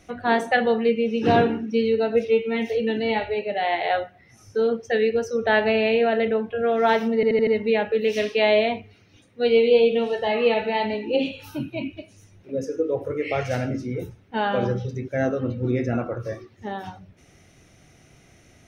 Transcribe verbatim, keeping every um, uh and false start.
तो खासकर बबली दीदी का और जीजू का भी ट्रीटमेंट इन्होंने यहाँ पे कराया है। अब तो सभी को सूट आ गए हैं ये वाले डॉक्टर, और आज मुझे भी यहाँ पे लेकर के आए हैं। मुझे भी यही लोग बताएंगे यहाँ पे आने की। वैसे तो डॉक्टर के पास जाना नहीं चाहिए, हाँ। पर जब कुछ दिक्कत आता तो मजबूरी है, जाना पड़ता है। हाँ।